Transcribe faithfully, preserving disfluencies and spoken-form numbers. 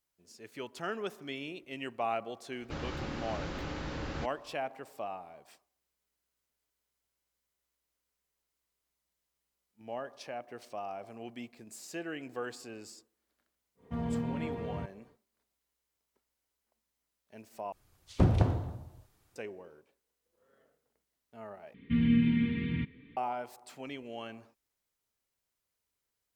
If you'll turn with me in your Bible to the book of Mark, Mark chapter five. Mark chapter five, and we'll be considering verses twenty-one and following. Say word. All right. five, twenty-one.